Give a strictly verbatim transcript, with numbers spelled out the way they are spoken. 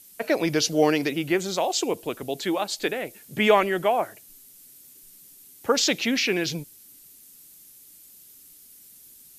Secondly, this warning that he gives is also applicable to us today. Be on your guard. Persecution is